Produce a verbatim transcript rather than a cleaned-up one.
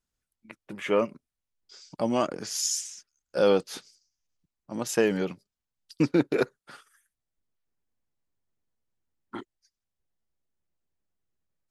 Gittim şu an. Ama s- evet. Ama sevmiyorum.